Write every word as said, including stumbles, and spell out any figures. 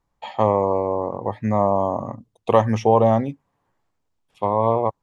آه، واحنا كنت رايح مشوار يعني.